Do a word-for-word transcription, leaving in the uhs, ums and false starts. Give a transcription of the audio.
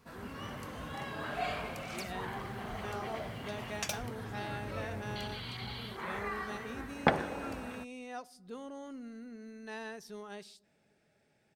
يصدر الناس أشتاتا